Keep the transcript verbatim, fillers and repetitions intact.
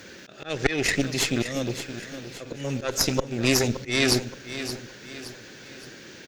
a ver os filhos desfilando, a comunidade se mobiliza em peso,